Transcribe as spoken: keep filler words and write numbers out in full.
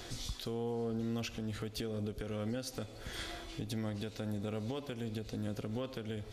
то немножко не хватило до первого места. Видимо, где-то не доработали, где-то не отработали.